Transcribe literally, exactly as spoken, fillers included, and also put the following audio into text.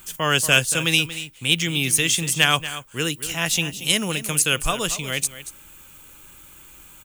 As far as uh, so many major musicians now really cashing in when it comes to their publishing rights.